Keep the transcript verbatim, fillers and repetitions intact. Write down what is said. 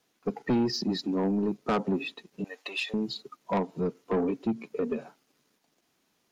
The piece is normally published in editions of the Poetic Edda.